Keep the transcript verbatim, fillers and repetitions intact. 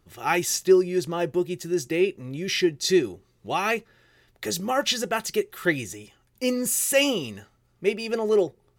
I still use MyBookie to this date, and you should too. Why? Because March is about to get crazy, insane, maybe even a little